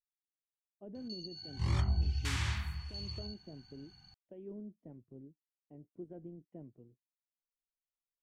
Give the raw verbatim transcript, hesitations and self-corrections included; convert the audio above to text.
Other major temples include Samtong Temple, Sayon Temple, and Pusading Temple.